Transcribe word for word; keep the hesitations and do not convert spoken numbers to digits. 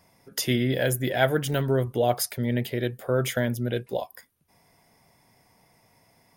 T as the average number of blocks communicated per transmitted block.